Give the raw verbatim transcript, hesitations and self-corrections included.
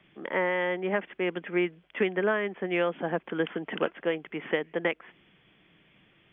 and you have to be able to read between the lines, and you also have to listen to what's going to be said the next